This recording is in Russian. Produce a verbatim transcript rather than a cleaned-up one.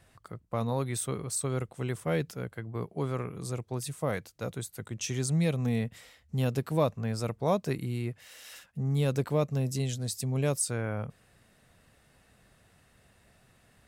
как по аналогии с overqualified, как бы overzarplatified, да, то есть такие чрезмерные неадекватные зарплаты и неадекватная денежная стимуляция.